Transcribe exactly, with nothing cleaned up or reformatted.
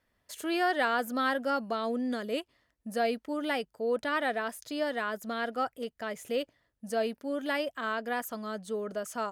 राष्ट्रिय राजमार्ग बाउन्नले जयपुरलाई कोटा र राष्ट्रिय राजमार्ग एक्काइसले जयपुरलाई आगरासँग जोड्दछ।